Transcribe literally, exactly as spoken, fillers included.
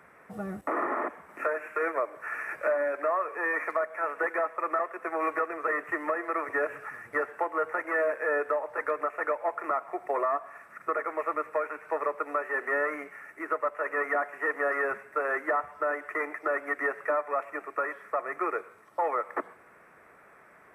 Cześć, Szymon. No, chyba każdego astronauty tym ulubionym zajęciem moim również jest podlecenie do tego naszego okna kupola, z którego możemy spojrzeć z powrotem na Ziemię i, i zobaczenie, jak Ziemia jest jasna i piękna i niebieska właśnie tutaj z samej góry. Over.